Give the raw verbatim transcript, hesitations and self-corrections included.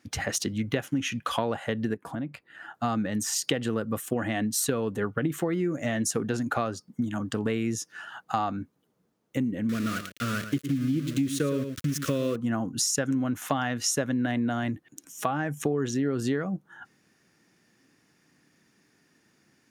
tested, you definitely should call ahead to the clinic um, and schedule it beforehand so they're ready for you and so it doesn't cause, you know, delays um, and, and whatnot. Uh, if you need to do so, please call, you know, seven one five, seven nine nine, five four zero zero.